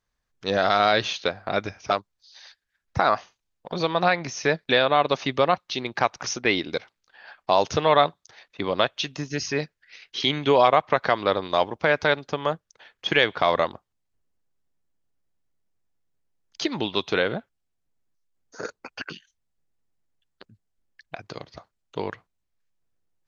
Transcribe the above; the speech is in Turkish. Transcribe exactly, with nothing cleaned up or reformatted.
Ya işte hadi tamam. Tamam. O zaman hangisi? Leonardo Fibonacci'nin katkısı değildir. Altın Oran, Fibonacci dizisi, Hindu-Arap rakamlarının Avrupa'ya tanıtımı, türev kavramı. Kim buldu türevi? Hadi oradan. Doğru.